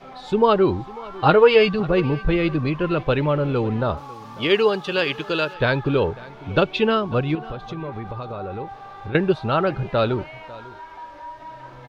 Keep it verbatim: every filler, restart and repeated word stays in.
సుమారు అరవై ఐదు బై ముప్పై ఐదు మీటర్ల పరిమాణంలో ఉన్న ఏడు అంచెల ఇటుకల ట్యాంకులో దక్షిణ మరియు పశ్చిమ విభాగాలలో రెండు స్నానఘట్టాలు